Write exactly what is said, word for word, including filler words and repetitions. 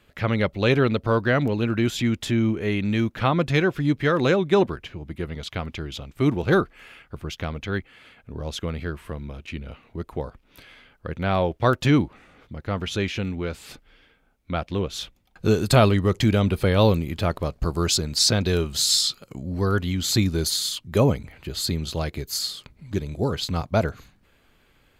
Coming up later in the program, we'll introduce you to a new commentator for U P R, Lael Gilbert, who will be giving us commentaries on food. We'll hear her first commentary, and we're also going to hear from uh, Gina Wikwar. Right now, part two of my conversation with Matt Lewis. The title you broke Too Dumb to Fail, and you talk about perverse incentives. Where do you see this going? Just seems like it's getting worse, not better.